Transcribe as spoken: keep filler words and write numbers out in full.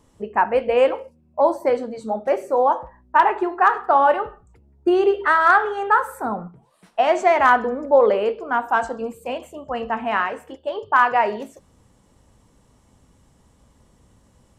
de Cabedelo, ou seja, o de João Pessoa, para que o cartório tire a alienação. É gerado um boleto na faixa de uns cento e cinquenta reais, que quem paga isso